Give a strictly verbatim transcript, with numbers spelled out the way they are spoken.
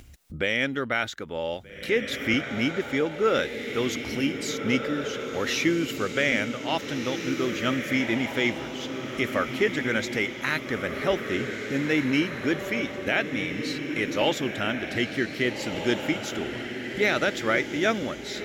Band or basketball, kids' feet need to feel good. Those cleats, sneakers, or shoes for band often don't do those young feet any favors. If our kids are going to stay active and healthy, then they need good feet. That means it's also time to take your kids to the Good Feet store. Yeah, that's right, the young ones.